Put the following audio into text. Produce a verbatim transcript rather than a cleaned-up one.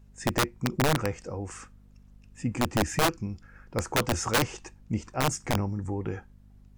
Sie deckten Unrecht auf. Sie kritisierten, dass Gottes Recht nicht ernst genommen wurde.